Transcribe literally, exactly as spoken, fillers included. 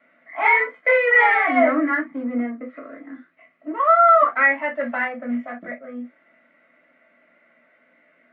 And Steven! No, not Steven and Victoria. No! I had to buy them separately.